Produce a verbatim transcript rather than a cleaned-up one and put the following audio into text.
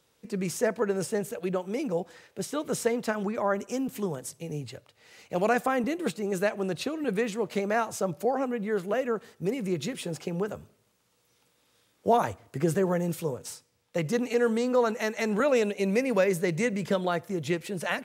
to be separate in the sense that we don't mingle, but still at the same time, we are an influence in Egypt. And what I find interesting is that when the children of Israel came out, some four hundred years later, many of the Egyptians came with them. Why? Because they were an influence. They didn't intermingle, and, and, and really, in, in many ways, they did become like the Egyptians. Actually,